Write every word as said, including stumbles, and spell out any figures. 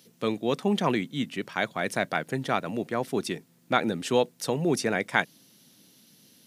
本国通胀率一直徘徊在百分之二的目标附近。Magnum 说，从目前来看，